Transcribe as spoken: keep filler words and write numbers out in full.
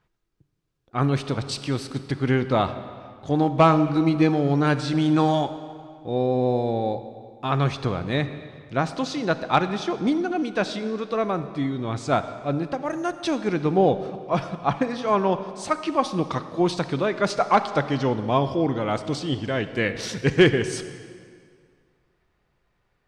あの人が地球を救ってくれるとは、この番組でもおなじみのおあの人がね、ラストシーンだってあれでしょ、みんなが見たシン・ウルトラマンっていうのはさ、ネタバレになっちゃうけれども、 あ, あれでしょ、あのサキュバスの格好をした巨大化した秋竹城のマンホールがラストシーン開いて、えー